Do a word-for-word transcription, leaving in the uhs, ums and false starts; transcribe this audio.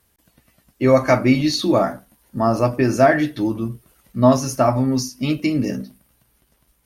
Eu acabei de suar, mas apesar de tudo, nós estávamos entendendo.